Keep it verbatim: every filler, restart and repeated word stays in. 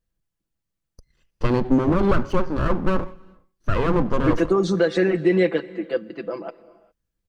كانت مملة بشكل أكبر في أيام انت الدراسة. تقصد عشان الدنيا كانت كانت بتبقى